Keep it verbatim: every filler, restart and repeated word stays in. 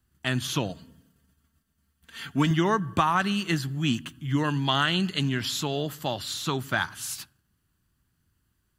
and soul. When your body is weak, your mind and your soul fall so fast.